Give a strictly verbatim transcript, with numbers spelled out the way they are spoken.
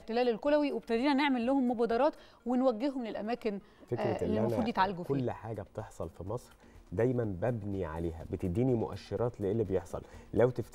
الاحتلال الكلوي، وابتدينا نعمل لهم مبادرات ونوجههم للاماكن آه اللي المفروض يتعالجوا فيها. كل حاجه بتحصل في مصر دايما ببني عليها، بتديني مؤشرات لايه اللي بيحصل. لو